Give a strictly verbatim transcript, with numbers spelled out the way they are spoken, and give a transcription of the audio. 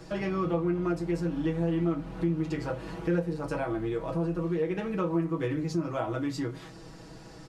पालिकाको डकुमेन्टमा चाहिँ के छ लेखाइमा प्रिन्ट मिस्टेक छ त्यसलाई फेरि सच्याएर हाल्न मिल्यो अथवा चाहिँ तपाईँको एकाडेमिक डकुमेन्टको भेरिफिकेसनहरू हाल्न बिर्सियो